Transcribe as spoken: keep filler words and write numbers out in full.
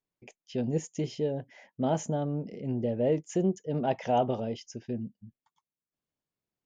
Tionistische Maßnahmen in der Welt sind im Agrarbereich zu finden.